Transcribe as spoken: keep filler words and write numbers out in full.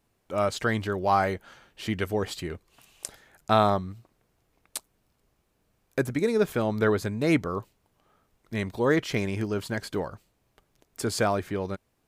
uh, stranger why she divorced you. Um, at the beginning of the film, there was a neighbor named Gloria Cheney who lives next door to Sally Field.